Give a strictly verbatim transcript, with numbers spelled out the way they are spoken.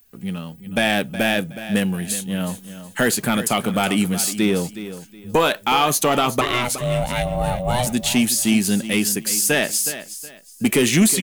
you know, bad, bad memories, you know. Hurts to kind of talk about it even still. But I'll start off by asking, was the Chiefs season a success? Because you see